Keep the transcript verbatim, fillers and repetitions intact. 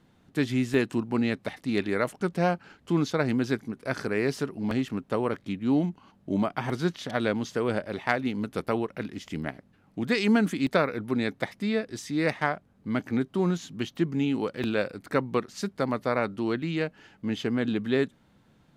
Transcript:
التجهيزات والبنية التحتية لرفقتها. تونس راهي ما زالت متأخرة ياسر وما هيش متطورة كي اليوم، وما أحرزتش على مستواها الحالي من التطور الاجتماعي. ودائما في إطار البنية التحتية السياحة مكنت تونس باش تبني وإلا تكبر ستة مطارات دولية من شمال البلاد